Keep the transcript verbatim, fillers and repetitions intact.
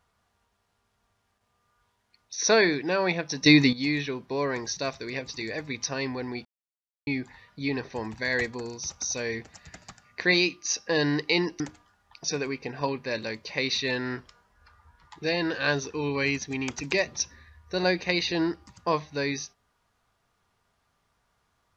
So now we have to do the usual boring stuff that we have to do every time when we new uniform variables. So create an int so that we can hold their location. Then, as always, we need to get the location of those